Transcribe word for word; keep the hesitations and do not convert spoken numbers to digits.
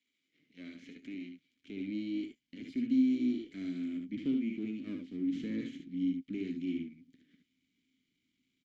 Yeah, exactly. Okay, we actually, uh, before we going out for recess, we play a game.